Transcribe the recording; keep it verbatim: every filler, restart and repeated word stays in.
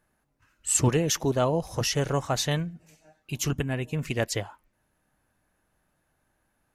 Zure esku dago Jose Rojasen itzulpenarekin fidatzea.